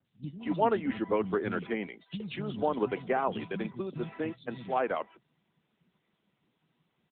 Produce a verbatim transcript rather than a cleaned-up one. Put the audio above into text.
If you want to use your boat for entertaining, choose one with a galley that includes a sink and slide-out.